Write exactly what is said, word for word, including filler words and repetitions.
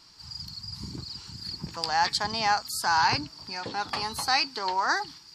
The latch on the outside. You open up the inside door.